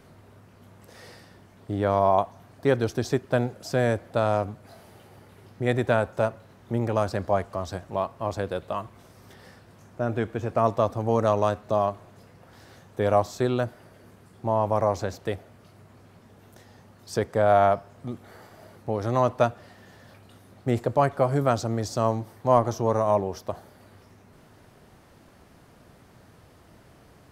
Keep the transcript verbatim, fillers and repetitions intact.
Ja tietysti sitten se, että mietitään, että minkälaiseen paikkaan se asetetaan. Tämän tyyppiset altaat voidaan laittaa terassille maavaraisesti sekä voi sanoa, että mihinkä paikkaan hyvänsä, missä on vaakasuora alusta.